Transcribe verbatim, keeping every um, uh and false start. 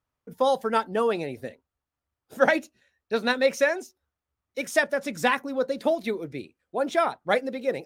would fall for not knowing anything, right? Doesn't that make sense? Except that's exactly what they told you it would be. One shot right in the beginning.